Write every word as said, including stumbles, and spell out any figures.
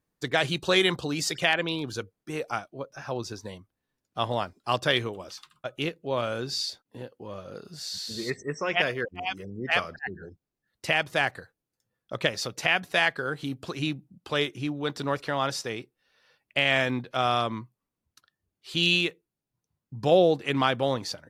The guy, he played in Police Academy. He was a bit, uh, what the hell was his name? Uh, hold on. I'll tell you who it was. Uh, it was, it was. It's, it's like Tab, that here Tab, in Utah. Tab Thacker. Tab Thacker. Okay. So Tab Thacker, he, he played, he went to North Carolina State and um, he bowled in my bowling center.